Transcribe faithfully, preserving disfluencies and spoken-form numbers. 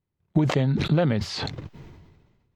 within limits.